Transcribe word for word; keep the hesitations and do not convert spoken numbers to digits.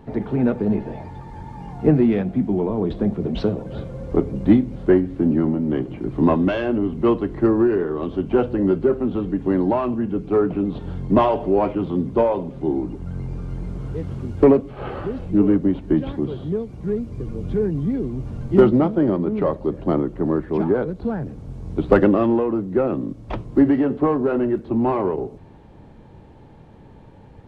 to clean up anything. In the end, people will always think for themselves. But deep faith in human nature, from a man who's built a career on suggesting the differences between laundry detergents, mouthwashes, and dog food. Philip, you leave me speechless. Milk drink that will turn you There's nothing on the Chocolate Planet commercial Chocolate yet. Planet. It's like an unloaded gun. We begin programming it tomorrow.